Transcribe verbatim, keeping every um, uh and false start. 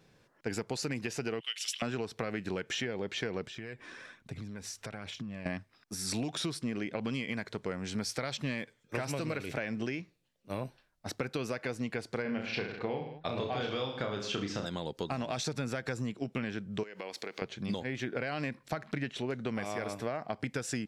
tak za posledných desať rokov, ak sa snažilo spraviť lepšie a lepšie a lepšie, tak my sme strašne zluxusnili, alebo nie, inak to poviem, že sme strašne customer friendly no. a pre toho zákazníka spravíme všetko. A toto je veľká vec, čo by sa nemalo podľa. Áno, až sa ten zákazník úplne že dojebal s prepáčením. No. Hej, že reálne fakt príde človek do mesiarstva a, a pýta si